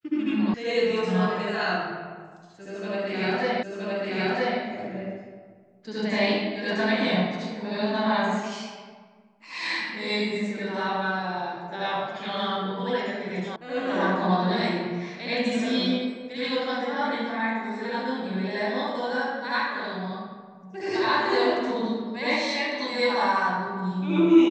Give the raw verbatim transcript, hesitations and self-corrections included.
Deus, mano, pesado. Segunda, segunda, segunda. Tu tem? Eu também tenho, porque o meu namorado disse que, ele disse que eu tava, tava questionando o boleto dele, que eu tava Aham. incomodando ele. Ele disse que pegou o canto de varinha com a maracujá, foi lá e dormiu. Ele levantou da, da cama, bateu tudo, mexeu tudo e eu lá, dormindo.